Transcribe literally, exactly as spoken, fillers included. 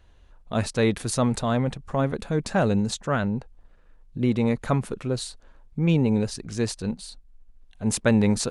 I stayed for some time at a private hotel in the Strand, leading a comfortless, meaningless existence, and spending such